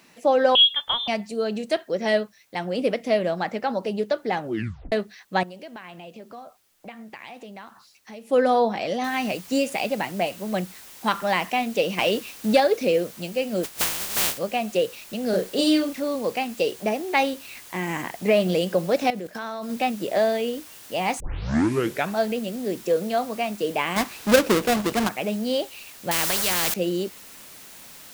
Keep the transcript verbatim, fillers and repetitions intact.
follow YouTube của Thêu là Nguyễn Thị Bích Thêu được không ạ? Thêu có một kênh YouTube là Nguyễn Thêu và những cái bài này Thêu có đăng tải ở trên đó. Hãy follow, hãy like, hãy chia sẻ cho bạn bè của mình, hoặc là các anh chị hãy giới thiệu những cái người của các anh chị, những người yêu thương của các anh chị đến đây à, rèn luyện cùng với Thêu được không các anh chị ơi? Yes. Cảm ơn đến những người trưởng nhóm của các anh chị đã giới thiệu các anh chị có mặt ở đây nhé. Và bây giờ thì